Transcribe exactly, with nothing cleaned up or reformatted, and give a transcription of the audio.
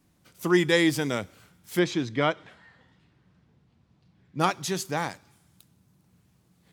three days in a fish's gut. Not just that.